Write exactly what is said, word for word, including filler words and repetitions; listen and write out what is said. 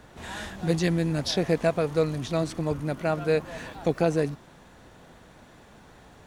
Będziemy na trzech etapach w Dolnym Śląsku mogli naprawdę pokazać